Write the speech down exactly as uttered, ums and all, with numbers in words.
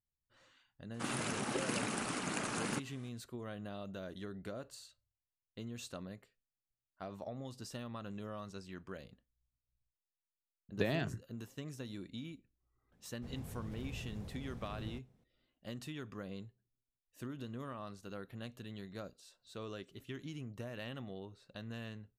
And then yeah, like, they're teaching me in school right now that your guts in your stomach have almost the same amount of neurons as your brain. And the Damn. Things, and the things that you eat send information to your body and to your brain through the neurons that are connected in your guts. So like if you're eating dead animals and then